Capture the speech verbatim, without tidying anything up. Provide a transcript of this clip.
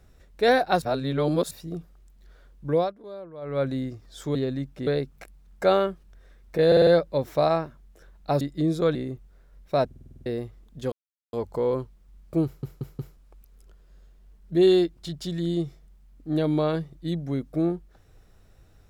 Ke asali lomos fi bloadua lualuali suayaliki ka ke ofa asui inzoli fate joko kun be cicili nyama ibuekun